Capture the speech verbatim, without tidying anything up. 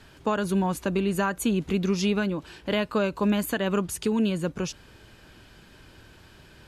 Sporazuma o stabilizaciji i pridruživanju, rekao je komesar Evropske unije za proširenje